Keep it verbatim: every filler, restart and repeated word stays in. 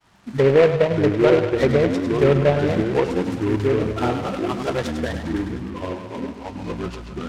They were then deployed against Jordanian forces, including armor on the West Bank.